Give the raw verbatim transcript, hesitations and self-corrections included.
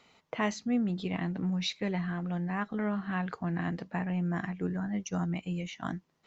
تصمیم می‌گیرند مشکل حمل و نقل را حل کنند برای معلولان جامعه‌شان.